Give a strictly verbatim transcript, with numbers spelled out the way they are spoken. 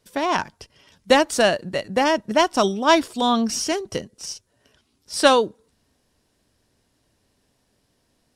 fact. That's a that that's a lifelong sentence. So